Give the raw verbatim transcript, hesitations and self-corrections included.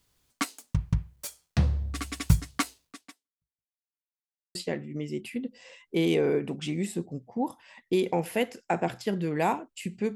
Vu mes études et heu, donc j'ai eu ce concours et en fait, à partir de là, tu peux